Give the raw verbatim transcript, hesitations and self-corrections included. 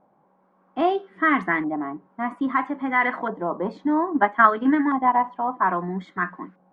ای فرزند من، نصیحت پدر خود را بشنو و تعالیم مادرت را فراموش مکن.